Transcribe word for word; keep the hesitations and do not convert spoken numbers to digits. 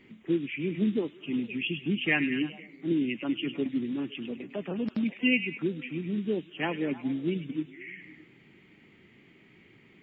그 주인분도 지금 주시 지시하면 아니 담시 거기는 나 지금 다 다른 미세게 그 주인분도 자가 진진이